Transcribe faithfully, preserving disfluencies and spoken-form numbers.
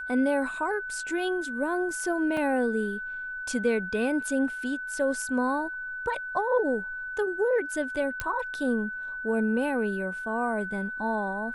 and their harp strings rung so merrily, to their dancing feet so small. But oh, the words of their talking were merrier far than all.